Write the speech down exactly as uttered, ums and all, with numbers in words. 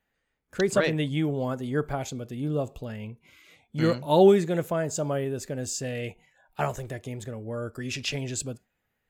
Create something right. that you want, that you're passionate about, that you love playing. You're mm-hmm. always going to find somebody that's going to say, I don't think that game's going to work, or you should change this. But